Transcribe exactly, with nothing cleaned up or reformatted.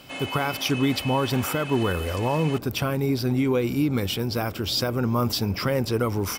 The craft should reach Mars in February, along with the Chinese and U A E missions after seven months in transit over